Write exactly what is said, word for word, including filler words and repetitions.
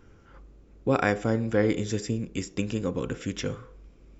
what I find very interesting is thinking about the future